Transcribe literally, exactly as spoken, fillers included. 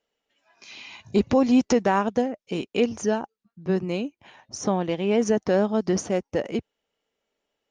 Hippolyte Dard et Elsa Bennet sont les réalisateurs de cet épisode.